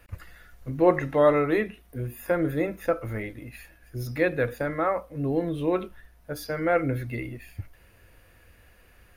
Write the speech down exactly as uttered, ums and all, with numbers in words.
Buǧebraṛij d tamdint taqbaylit, tezga-d ar tama n unẓul asamar n Bgayet.